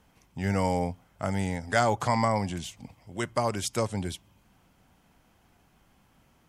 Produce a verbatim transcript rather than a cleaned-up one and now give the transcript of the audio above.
You know, I mean, a guy will come out and just whip out his stuff and just